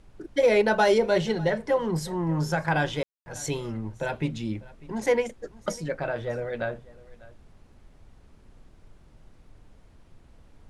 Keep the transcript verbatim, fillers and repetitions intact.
Tem aí na Bahia, imagina, deve ter uns, uns acarajé, assim, pra pedir. Eu não sei nem se eu gosto de acarajé, na verdade.